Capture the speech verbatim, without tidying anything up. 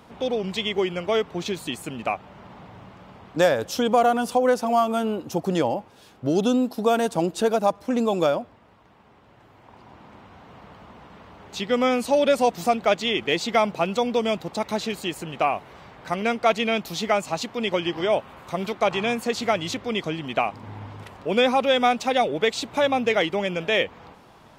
속도로 움직이고 있는 걸 보실 수 있습니다. 네, 출발하는 서울의 상황은 좋군요. 모든 구간의 정체가 다 풀린 건가요? 지금은 서울에서 부산까지 네 시간 반 정도면 도착하실 수 있습니다. 강릉까지는 두 시간 사십 분이 걸리고요. 광주까지는 세 시간 이십 분이 걸립니다. 오늘 하루에만 차량 오백십팔만 대가 이동했는데